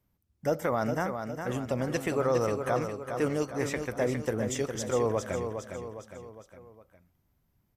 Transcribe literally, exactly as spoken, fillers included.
D'altra banda, l'Ajuntament de Figuerola del Camp té un lloc de secretari d'intervenció que es troba vacant.